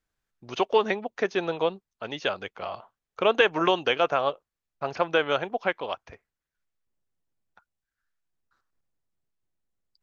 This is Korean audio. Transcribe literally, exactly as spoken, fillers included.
무조건 행복해지는 건 아니지 않을까. 그런데 물론 내가 당, 당첨되면 행복할 것 같아.